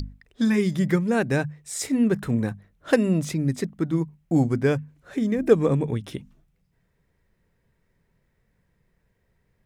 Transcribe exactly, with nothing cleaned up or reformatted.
ꯂꯩꯒꯤ ꯒꯝꯂꯥꯗ ꯁꯤꯟꯕ ꯊꯨꯡꯅ ꯍꯟꯁꯤꯡꯅ ꯆꯠꯄꯗꯨ ꯎꯕꯗ ꯍꯩꯅꯗꯕ ꯑꯃ ꯑꯣꯏꯈꯤ꯫